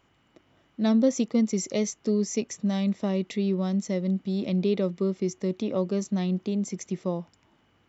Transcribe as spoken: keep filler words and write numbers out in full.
Number Sequence is S two six nine five three one seven P and date of birth is thirty August nineteen sixty four